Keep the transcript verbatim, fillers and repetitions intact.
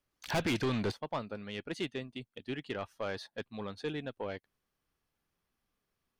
Häbi tundes vabandan meie presidendi ja Türgi rahva ees, et mul on selline poeg.